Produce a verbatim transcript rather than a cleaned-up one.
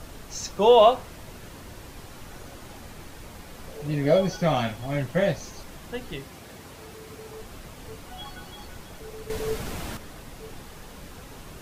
Score. You need to go this time. I'm impressed. Thank you.